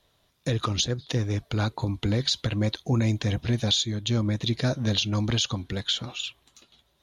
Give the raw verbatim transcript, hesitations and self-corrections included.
El concepte de pla complex permet una interpretació geomètrica dels nombres complexos.